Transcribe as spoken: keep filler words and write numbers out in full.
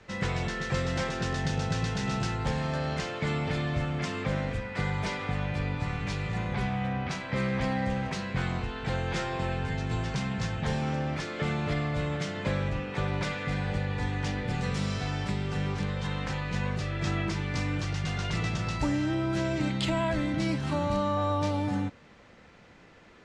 Will you carry me home?